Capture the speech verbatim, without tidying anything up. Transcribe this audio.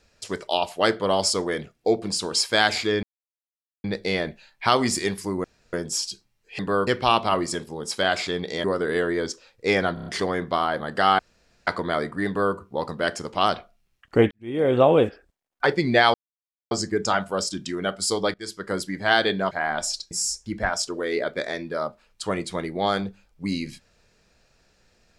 with Off-White, but also in open source fashion, and how he's influenced hip hop, how he's influenced fashion and other areas. And I'm joined by my guy, Zach O'Malley Greenberg. Welcome back to the pod. Great to be here as always. I think now is a good time for us to do an episode like this because we've had enough past. He passed away at the end of twenty twenty-one. We've